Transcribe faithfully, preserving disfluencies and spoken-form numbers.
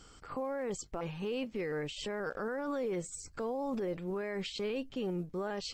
Chorus behavior. Sure, early is scolded where shaking blush.